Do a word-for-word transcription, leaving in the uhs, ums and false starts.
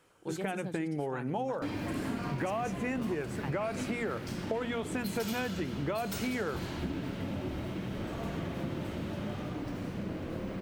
this kind of thing more and more. God's in this. God's here. Or you'll sense a nudging. God's here.